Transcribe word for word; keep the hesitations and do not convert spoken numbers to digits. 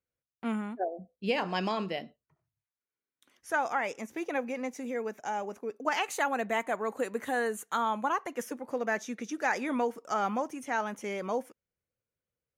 Mm-hmm. So, yeah, my mom then. So, all right. And speaking of getting into here with, uh, with, well, actually I want to back up real quick because, um, what I think is super cool about you, cause you got, you're mo- uh, multi-talented, mo-